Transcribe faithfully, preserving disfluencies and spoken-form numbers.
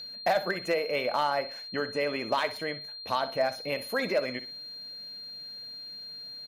Everyday A I, your daily live stream, podcast, and free daily news.